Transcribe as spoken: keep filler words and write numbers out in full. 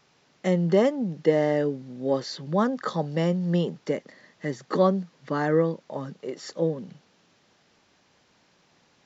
and then there was one comment made that has gone viral on its own